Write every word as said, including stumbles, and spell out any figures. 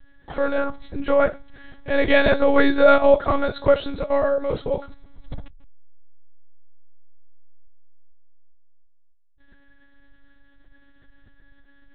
For now, enjoy. And again, as always, uh, all comments, questions are most welcome.